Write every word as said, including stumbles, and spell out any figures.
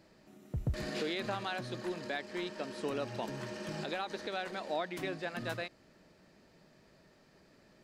तो ये था हमारा सुकून बैटरी कम सोलर पंप। अगर आप इसके बारे में और डिटेल्स जानना चाहते हैं